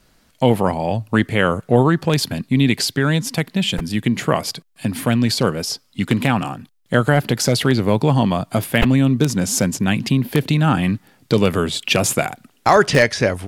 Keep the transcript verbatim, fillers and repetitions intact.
Overhaul, repair, or replacement, you need experienced technicians you can trust and friendly service you can count on. Aircraft Accessories of Oklahoma, a family-owned business since nineteen fifty-nine, delivers just that. Our techs have